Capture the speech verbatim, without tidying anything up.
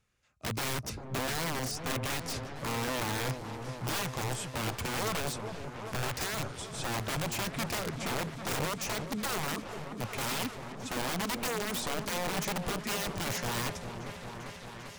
about the ways they get around vehicles or Toyotas or tires. So double check your tire, double check the door, okay? So over the door, so they want you to put the air pressure on it.